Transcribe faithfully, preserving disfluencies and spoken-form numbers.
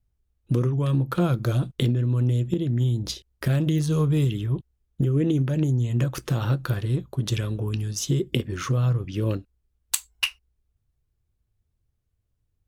Buri rwamukaaga emirimo neeba eri mingi kandi eizooba eryo nyowe nimba ninyenda kutaaha kare kugira ngu nyozye ebijwaro byona.